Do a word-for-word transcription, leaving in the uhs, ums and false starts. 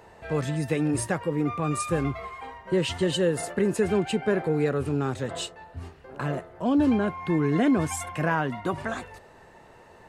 Pořízení s takovým panstvem. Ještě, že s princeznou Čiperkou je rozumná řeč. Ale on na tu lenost král doplat.